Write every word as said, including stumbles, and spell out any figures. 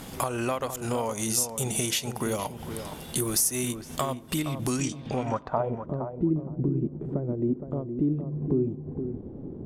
a lot of noise in Haitian Creole. You will say un pile bruit. One more time. Un pile bruit. Finally, un pile bruit.